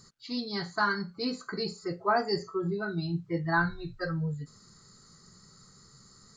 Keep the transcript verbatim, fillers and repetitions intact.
Cinia Santi scrisse quasi esclusivamente drammi per musica.